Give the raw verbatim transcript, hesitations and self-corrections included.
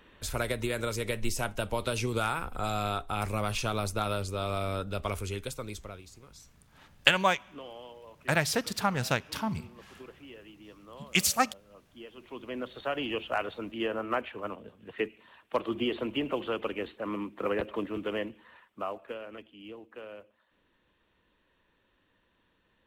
es farà aquest divendres i aquest dissabte pot ajudar a, a rebaixar les dades de, de Palafrugell, que estan disparadíssimes? And I'm like, and I said to Tommy, I was like, Tommy, it's like... I és absolutament necessari, jo ara sentia en Nacho, bueno, de fet, porto dies sentint-los perquè estem treballat conjuntament, val, que aquí el que...